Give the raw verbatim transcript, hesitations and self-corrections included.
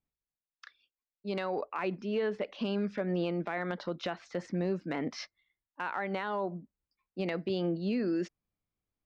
you know, ideas that came from the environmental justice movement uh, are now, you know, being used